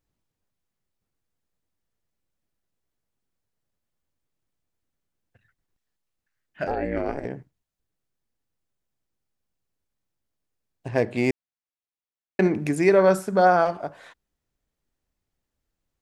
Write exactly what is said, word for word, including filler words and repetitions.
ايوه ايوه. ايوه اكيد. جزيرة بس بقى.